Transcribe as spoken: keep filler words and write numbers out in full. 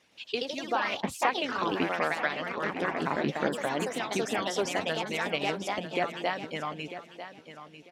If you buy a second copy for a friend or a third copy for a friend, you can also send them their names and get them in on these.